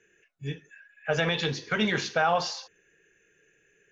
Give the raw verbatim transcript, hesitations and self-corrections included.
as I mentioned, putting your spouse